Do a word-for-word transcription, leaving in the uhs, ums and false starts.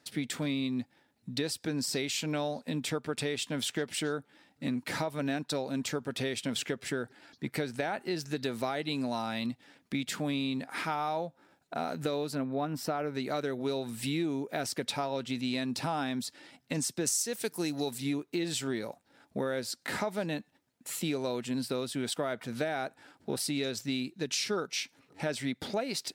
between dispensational interpretation of Scripture and covenantal interpretation of Scripture, because that is the dividing line between how uh, those on one side or the other will view eschatology, the end times, and specifically will view Israel, whereas covenant theologians, those who ascribe to that, will see as the, the church has replaced